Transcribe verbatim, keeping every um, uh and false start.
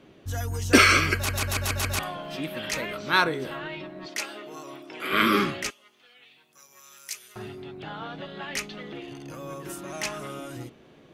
She finna take him out of here.